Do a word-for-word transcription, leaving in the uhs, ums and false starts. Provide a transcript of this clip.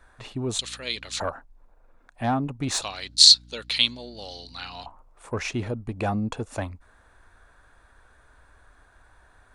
He was afraid of her. And besides, there came a lull now, for she had begun to think.